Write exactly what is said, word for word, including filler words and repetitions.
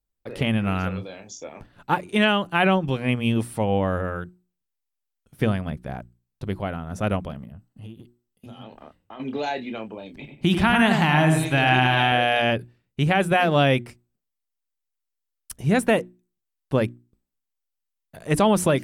a Canon on over there. So I, you know, I don't blame you for feeling like that. To be quite honest, I don't blame you. He, he no, I'm glad you don't blame me. He, he kind of has that. He has that like. He has that, like. It's almost like